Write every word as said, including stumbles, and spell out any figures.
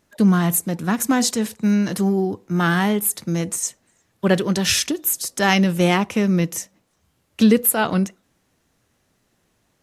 Du malst mit Wachsmalstiften, du malst mit oder du unterstützt deine Werke mit Glitzer und